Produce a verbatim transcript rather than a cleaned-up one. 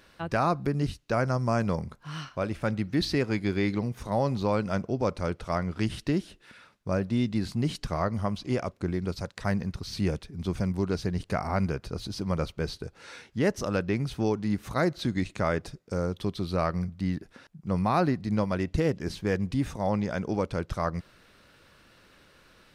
Da bin ich deiner Meinung, weil ich fand die bisherige Regelung, Frauen sollen ein Oberteil tragen, richtig, weil die, die es nicht tragen, haben es eh abgelehnt, das hat keinen interessiert. Insofern wurde das ja nicht geahndet, das ist immer das Beste. Jetzt allerdings, wo die Freizügigkeit äh, sozusagen die, normale, die Normalität ist, werden die Frauen, die ein Oberteil tragen,